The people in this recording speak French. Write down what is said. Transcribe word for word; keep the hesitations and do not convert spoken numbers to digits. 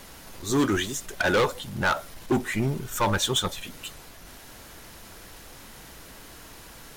zoologiste alors qu'il n'a aucune formation scientifique.